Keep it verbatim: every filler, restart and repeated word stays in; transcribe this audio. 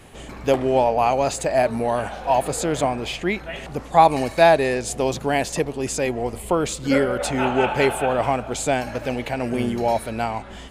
that will allow us to add more officers on the street. The problem with that is those grants typically say, well, the first year or two we'll pay for it one hundred percent, but then we kind of wean you off and now.